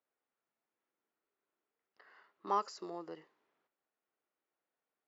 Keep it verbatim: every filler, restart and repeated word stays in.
макс модарь